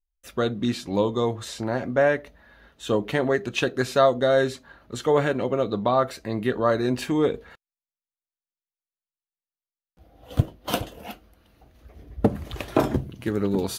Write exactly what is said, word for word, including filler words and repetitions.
Threadbeast logo snapback. So can't wait to check this out, guys. Let's go ahead and open up the box and get right into it. Give it a little